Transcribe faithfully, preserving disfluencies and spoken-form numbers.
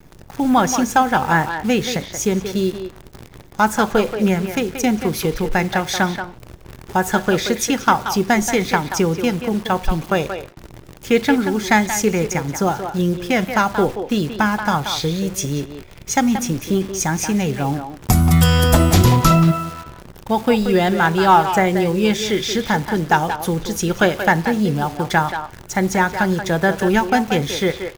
枯茂性骚扰案未审先批。华测会免费建筑学徒班招生。华测会十七号举办线上酒店工招聘会。铁证如山系列讲座影片发布第八到十一集，下面请听详细内容。国会议员马里奥在纽约市史坦顿岛组织集会，反对疫苗护照。参加抗议者的主要观点是，